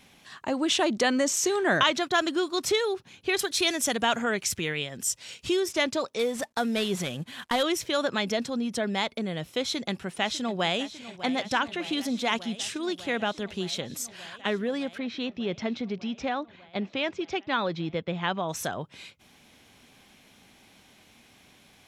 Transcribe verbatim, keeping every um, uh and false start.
I wish I'd done this sooner. I jumped on the Google, too. Here's what Shannon said about her experience. Hughes Dental is amazing. I always feel that my dental needs are met in an efficient and professional way, and that Doctor Hughes and Jackie truly care about their patients. I really appreciate the attention to detail and fancy technology that they have also.